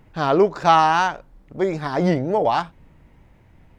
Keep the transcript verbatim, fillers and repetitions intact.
หาลูกค้าไปหาหญิงป่ะวะ